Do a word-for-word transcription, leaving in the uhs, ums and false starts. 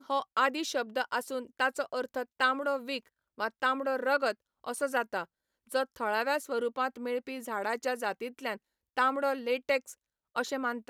हो आदि शब्द आसून ताचो अर्थ तांबडो विख वा तांबडो रगत असो जाता, जो थळाव्या स्वरुपांत मेळपी झाडाच्या जातींतल्यान तांबडो लॅटेक्स अशें मानतात.